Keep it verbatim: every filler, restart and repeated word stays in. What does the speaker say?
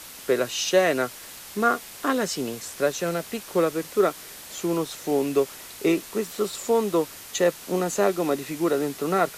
per la scena, ma alla sinistra c'è una piccola apertura su uno sfondo, e questo sfondo c'è una sagoma di figura dentro un arco.